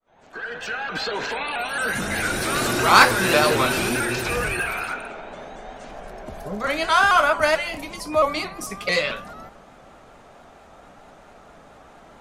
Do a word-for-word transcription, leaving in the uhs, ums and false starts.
Great job so far. Rocking that one. Bring it on, I'm ready. Give me some more mutants to kill.